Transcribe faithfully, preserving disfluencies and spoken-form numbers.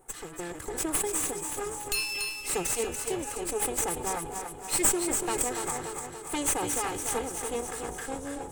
好的，同修分享。首先，这位同修分享到：师兄们大家好，分享下前两天坎坷呢，